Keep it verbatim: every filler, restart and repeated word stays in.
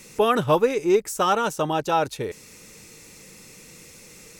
પણ હવે એક સારા સમાચાર છે.